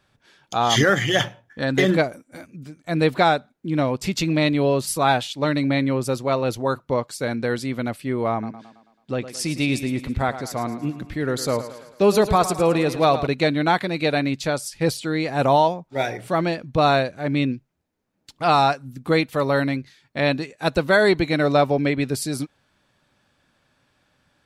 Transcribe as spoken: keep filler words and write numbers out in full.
Um, sure, yeah. And they've and, got, and they've got, you know, teaching manuals slash learning manuals as well as workbooks. And there's even a few, um, like, like C Ds that you can practice on mm-hmm. computer. So those, those are a possibility as well. But again, you're not going to get any chess history at all right. from it. But I mean, uh, great for learning. And at the very beginner level, maybe this isn't